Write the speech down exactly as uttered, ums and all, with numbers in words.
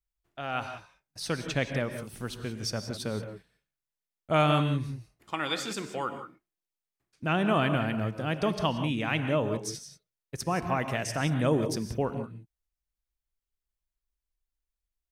uh, sort of checked out for the first bit of this episode. Um, Connor, this is important. No, I know, I know, I know. I, don't tell me. I know it's it's my podcast. I know it's important.